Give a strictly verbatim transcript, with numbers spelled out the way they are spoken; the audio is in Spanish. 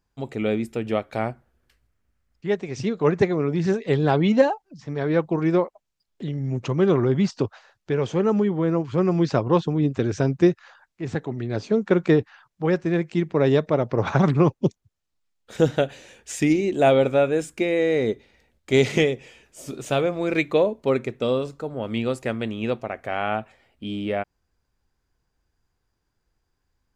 como que lo he visto yo acá. Fíjate que sí, ahorita que me lo dices, en la vida se me había ocurrido y mucho menos lo he visto, pero suena muy bueno, suena muy sabroso, muy interesante esa combinación. Creo que voy a tener que ir por allá para probarlo. Sí, la verdad es que, que s- sabe muy rico porque todos como amigos que han venido para acá y